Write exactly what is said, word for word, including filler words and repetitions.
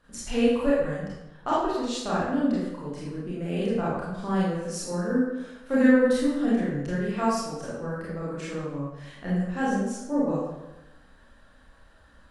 To pay equipment, Elbitich thought no difficulty would be made about complying with this order, for there were two hundred and thirty households at work in Bogucharovo, and the peasants were well